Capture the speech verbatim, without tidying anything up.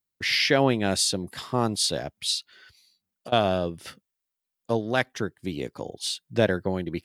showing us some concepts of electric vehicles that are going to be